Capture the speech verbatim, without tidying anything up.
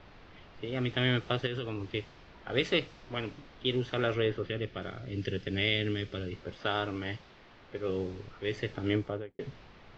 Sí, a mí también me pasa eso, como que a veces, bueno, quiero usar las redes sociales para entretenerme, para dispersarme, pero a veces también pasa que